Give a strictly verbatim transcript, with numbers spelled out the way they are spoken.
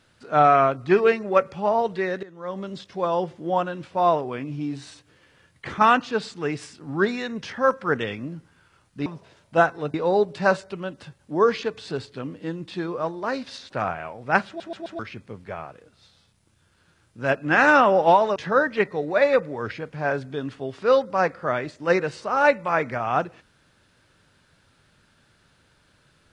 uh, doing what Paul did in Romans twelve, one and following. He's consciously reinterpreting the, that, the Old Testament worship system into a lifestyle. That's what worship of God is. That now all the liturgical way of worship has been fulfilled by Christ, laid aside by God.